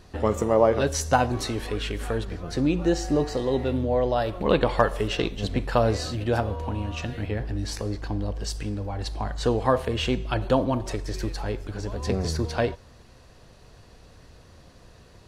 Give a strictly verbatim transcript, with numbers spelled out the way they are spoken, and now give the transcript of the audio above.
Once in my life. Let's dive into your face shape first, because to me this looks a little bit more like more like a heart face shape, just because you do have a pointy chin right here, and then slowly comes up, this being the widest part. So heart face shape, I don't want to take this too tight, because if I take mm. this too tight,